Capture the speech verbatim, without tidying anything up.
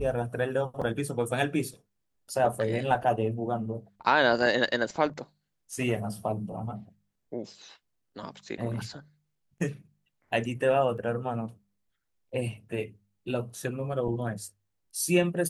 y arrastré el dedo por el piso, porque fue en el piso. O sea, fue en la calle jugando. Ah, en, as- en- en asfalto. Sí, en asfalto, ajá. Uf, no, pues sí, con Eh, razón. Allí te va otra, hermano. Este, la opción número uno es, siempre